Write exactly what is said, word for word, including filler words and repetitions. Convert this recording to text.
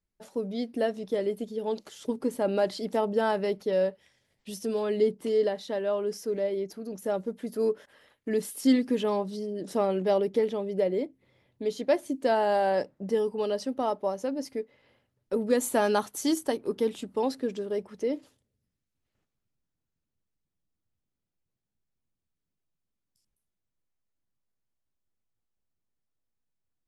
Afrobeat, là, vu qu'il y a l'été qui rentre, je trouve que ça match hyper bien avec euh, justement l'été, la chaleur, le soleil et tout. Donc c'est un peu plutôt le style que j'ai envie, enfin, vers lequel j'ai envie d'aller. Mais je sais pas si tu as des recommandations par rapport à ça, parce que ou bien c'est un artiste à- auquel tu penses que je devrais écouter.